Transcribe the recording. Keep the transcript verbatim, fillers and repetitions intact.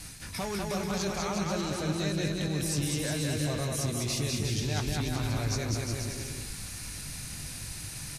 حول برمجة عرض الفنان التونسي الفرنسي ميشيل بجناح في مهرجان